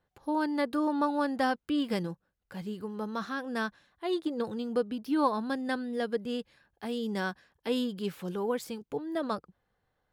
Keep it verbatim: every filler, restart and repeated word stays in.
Phone ꯑꯗꯨ ꯃꯉꯣꯟꯗ ꯄꯤꯒꯅꯨ꯫ ꯀꯔꯤꯒꯨꯝꯕ ꯃꯍꯥꯛꯅ ꯑꯩꯒꯤ ꯅꯣꯛꯅꯤꯡꯕ ꯚꯤꯗꯤꯑꯣ ꯑꯃ ꯅꯝꯂꯕꯗꯤ, ꯑꯩꯅ ꯑꯩꯒꯤ ꯐꯣꯂꯣꯋꯔꯁꯤꯡ ꯄꯨꯝꯅꯃꯛ